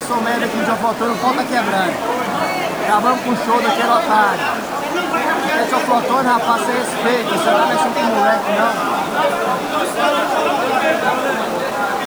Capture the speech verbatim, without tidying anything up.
Sou médico de Teoflotone, Ponta Quebrada. Acabamos com o show daquele otário. É Teoflotone, rapaz, sem respeito. Você não vai mexer com moleque, não.